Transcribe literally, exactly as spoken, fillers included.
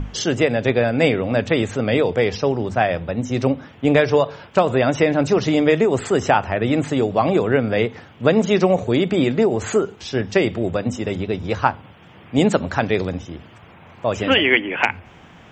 事件的这个内容呢，这一次没有被收录在文集中。应该说，赵紫阳先生就是因为六四下台的，因此有网友认为文集中回避六四是这部文集的一个遗憾。您怎么看这个问题，鲍先生？是一个遗憾。